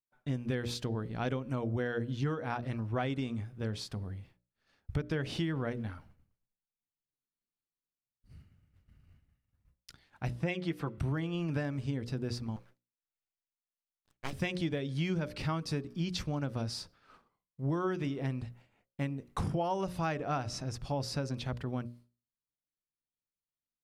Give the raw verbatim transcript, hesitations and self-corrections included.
in their story. I don't know where you're at in writing their story, but they're here right now. I thank you for bringing them here to this moment. I thank you that you have counted each one of us worthy and, and qualified us, as Paul says in chapter one,